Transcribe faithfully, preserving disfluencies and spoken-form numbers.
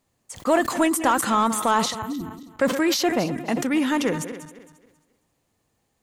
Go to quince dot com slash for free shipping and three hundred